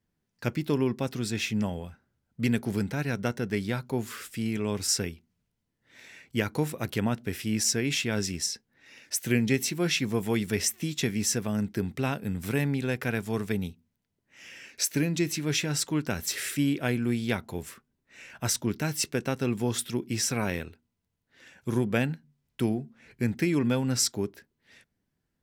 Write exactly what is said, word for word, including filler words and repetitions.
Capitolul patruzeci și nouă. Binecuvântarea dată de Iacov fiilor săi. Iacov a chemat pe fiii săi și a zis: strângeți-vă și vă voi vesti ce vi se va întâmpla în vremile care vor veni. Strângeți-vă și ascultați, fii ai lui Iacov. Ascultați pe tatăl vostru Israel. Ruben, tu, întâiul meu născut,